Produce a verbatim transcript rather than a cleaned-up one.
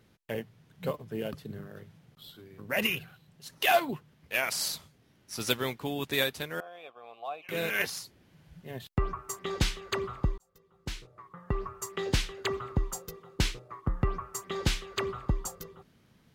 I got the itinerary. Ready! Let's go! Yes! So is everyone cool with the itinerary? Everyone like it? Yes! Yes.